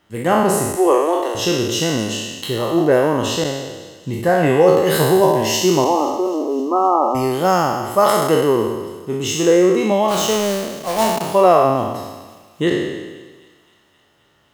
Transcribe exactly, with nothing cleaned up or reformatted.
וגם בסיפור על מות אנשי בית שמש, כי ראו בארון השם, ניתן לראות איך עבור הפלישתים ארון השם אימה, עירה, פחד גדול, ובשביל היהודים ארון השם ארון ככל הארונות.